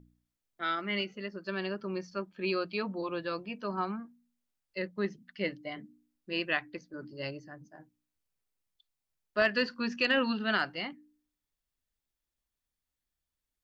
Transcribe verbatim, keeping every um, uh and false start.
हाँ, मैंने इसीलिए सोचा, मैंने कहा तुम इस वक्त फ्री होती हो, बोर हो जाओगी, तो हम क्विज खेलते हैं। मेरी प्रैक्टिस भी होती जाएगी साथ साथ। पर तो इस क्विज के ना रूल्स बनाते हैं।